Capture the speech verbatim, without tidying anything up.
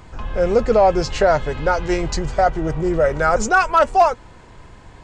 And look at all this traffic not being too happy with me right now. It's not my fault.